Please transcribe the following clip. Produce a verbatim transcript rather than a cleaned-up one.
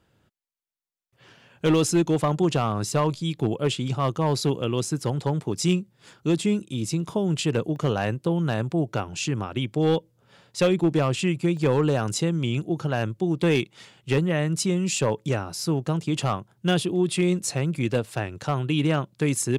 俄罗斯国防部长肖伊古二十一号告诉俄罗斯总统普京，俄军已经控制了乌克兰东南部港市马利波。肖伊古表示，约有两千名乌克兰部队仍然坚守亚速钢铁厂，那是乌军残余的反抗力量。对此，